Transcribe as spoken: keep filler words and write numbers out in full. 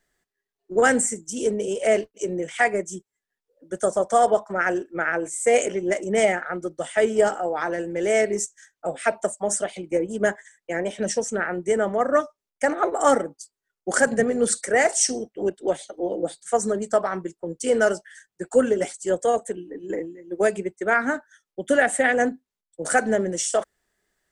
وانس الدي ان ايه قال ان الحاجه دي بتتطابق مع مع السائل اللي لقيناه عند الضحيه او على الملابس او حتى في مسرح الجريمه. يعني احنا شفنا عندنا مره كان على الارض وخدنا منه سكراتش واحتفظنا بيه طبعا بالكونتينرز بكل الاحتياطات اللي واجب اتباعها، وطلع فعلا وخدنا من الشخص